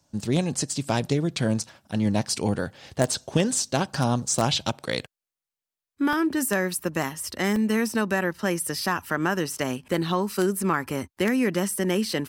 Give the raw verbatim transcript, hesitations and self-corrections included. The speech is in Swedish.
and three sixty-five day returns on your next order. That's quince.com slash upgrade. Mom deserves the best, and there's no better place to shop for Mother's Day than Whole Foods Market. They're your destination